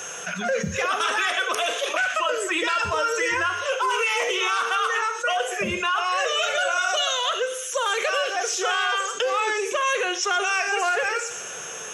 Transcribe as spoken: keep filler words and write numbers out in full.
क्या पसीना पसीना अरे यार पसीना सागर शाह सागर शाह